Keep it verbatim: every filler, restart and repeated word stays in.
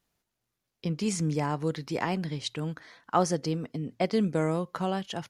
In diesem Jahr wurde die Einrichtung außerdem in Edinburgh College of